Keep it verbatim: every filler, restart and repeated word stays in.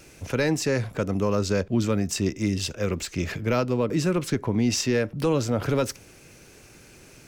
konferencije, kada nam dolaze uzvanici iz europskih gradova, iz Europske komisije, dolaze na hrvatski